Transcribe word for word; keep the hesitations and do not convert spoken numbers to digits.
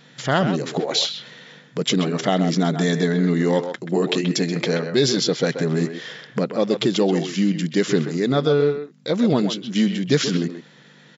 family, of course. But, you know, your family's not there. They're in New York working, taking care of business effectively. But other kids always viewed you differently. And other, everyone viewed you differently.